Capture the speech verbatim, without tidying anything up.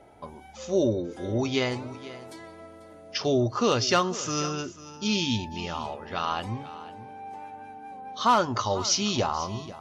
复无烟。楚客相思一渺然。汉口夕阳